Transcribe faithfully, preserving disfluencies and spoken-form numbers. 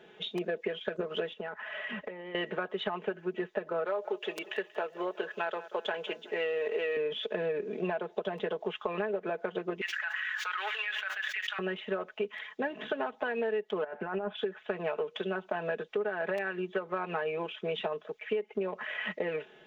szczęśliwe pierwszego września dwa tysiące dwudziestego roku, czyli trzysta złotych na rozpoczęcie, na rozpoczęcie roku szkolnego dla każdego dziecka, również zabezpieczone środki. No i trzynasta emerytura dla naszych seniorów. trzynasta emerytura realizowana już w miesiącu kwietniu.